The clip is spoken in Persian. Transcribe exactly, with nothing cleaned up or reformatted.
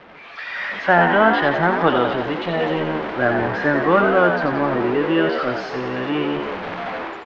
فرداش از هم خداحافظی کردیم و محسن والا تا ماه دیگه بیاد خواستگاری